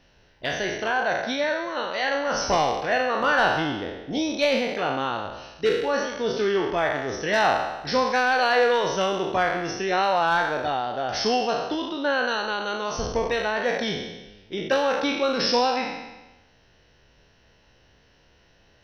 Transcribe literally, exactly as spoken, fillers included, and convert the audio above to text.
Essa estrada aqui era, uma, era um asfalto, era uma maravilha, ninguém reclamava. Depois que construiu o Parque Industrial, jogaram a erosão do Parque Industrial, a água da, da chuva, tudo na, na, na, nas nossas propriedades aqui. Então aqui quando chove,